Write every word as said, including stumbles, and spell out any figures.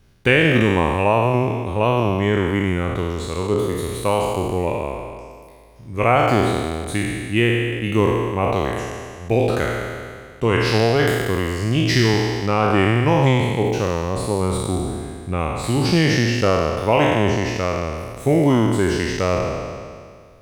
Ten, kto má hlavnú, hlavnú mieru viny na to, že sa Robert Fico stal z popola a vrátil sa do moci, je Igor Matovič. Bodka. To je človek, ktorý zničil nádej mnohých občanov na Slovensku na slušnejší štát, kvalitnejší štát, fungujúcejší štát.